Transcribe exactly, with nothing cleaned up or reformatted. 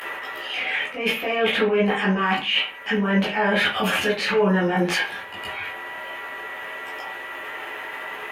They failed to win a match and went out of the tournament.